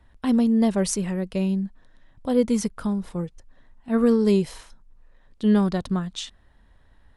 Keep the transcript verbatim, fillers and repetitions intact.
I may never see her again, but it is a comfort, a relief, to know that much.